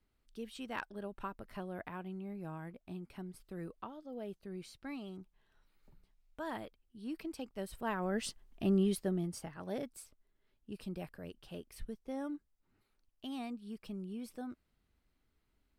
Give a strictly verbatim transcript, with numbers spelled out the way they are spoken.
gives you that little pop of color out in your yard and comes through all the way through spring. But you can take those flowers and use them in salads. You can decorate cakes with them, and you can use them